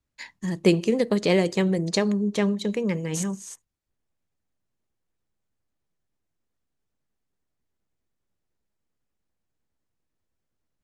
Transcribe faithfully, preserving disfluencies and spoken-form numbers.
à, tìm kiếm được câu trả lời cho mình trong trong trong cái ngành này không?